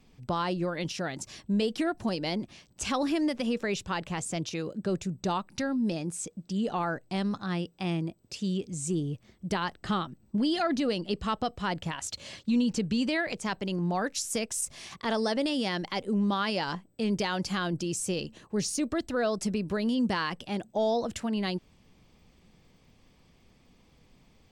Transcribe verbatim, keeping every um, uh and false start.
buy your insurance. Make your appointment. Tell him that the Hey Frase podcast sent you. Go to Doctor Mintz, D R M I N T Z dot com. We are doing a pop-up podcast. You need to be there. It's happening March sixth at eleven a.m. at Umaya in downtown D C. We're super thrilled to be bringing back and all of twenty nineteen